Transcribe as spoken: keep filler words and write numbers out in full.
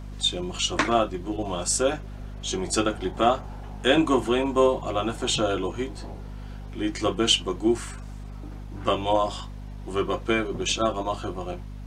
שמחשבה, דיבור ומעשה, שמצד הקליפה אין גוברים בו על הנפש האלוהית להתלבש בגוף, במוח ובפה ובשאר רמ"ח איברים.